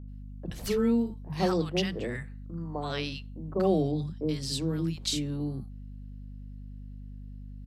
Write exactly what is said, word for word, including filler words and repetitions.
through Hello Gender, my goal is really to